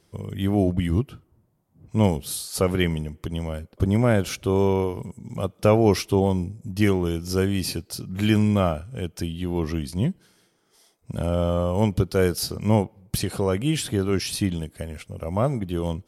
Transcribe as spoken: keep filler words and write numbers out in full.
его убьют. Ну, со временем понимает. Понимает, что от того, что он делает, зависит длина этой его жизни. Он пытается, ну, психологически это очень сильный, конечно, роман, где он